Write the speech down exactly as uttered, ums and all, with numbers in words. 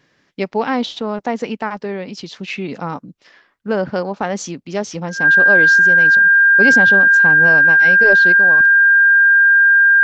也不爱说带着一大堆人一起出去啊、乐呵。我反正喜比较喜欢享受二人世界那种。我就想说，惨了，哪一个谁跟我